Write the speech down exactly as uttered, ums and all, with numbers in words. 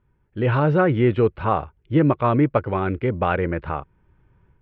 لہٰذا یہ جو تھا یہ مقامی پکوان کے بارے میں تھا۔